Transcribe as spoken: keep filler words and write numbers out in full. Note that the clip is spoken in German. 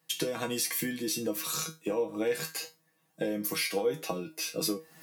habe ich das Gefühl, die sind einfach ja, recht ähm, verstreut halt. Also